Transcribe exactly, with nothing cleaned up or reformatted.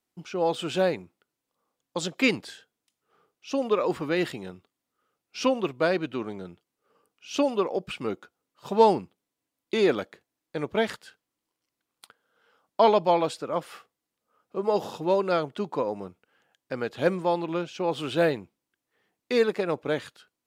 zoals we zijn, als een kind, zonder overwegingen, zonder bijbedoelingen, zonder opsmuk, gewoon, eerlijk en oprecht. Alle ballast eraf. We mogen gewoon naar hem toe komen en met hem wandelen zoals we zijn, eerlijk en oprecht,